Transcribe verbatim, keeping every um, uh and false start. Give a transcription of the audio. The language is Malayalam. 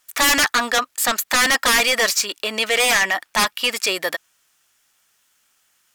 സംസ്ഥാന അംഗം, സംസ്ഥാന കാര്യദർശി എന്നിവരെയാണ് താക്കീത് ചെയ്തത്.